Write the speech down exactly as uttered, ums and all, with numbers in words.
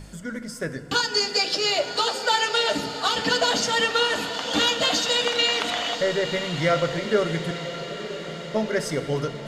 Özgürlük istedi. Kandil'deki dostlarımız, arkadaşlarımız, kardeşlerimiz. H D P'nin Diyarbakır İl Örgütü kongresi yapıldı.